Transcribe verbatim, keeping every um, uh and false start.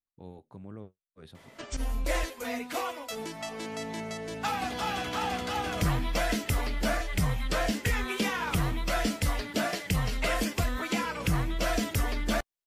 ¿O cómo lo ves a futuro? Get ready, come on. Oh, oh, oh, oh. Rompe, rompe, rompe. Hear me out. Rompe, rompe, rompe. Ese cuerpo ya lo rompe, rompe.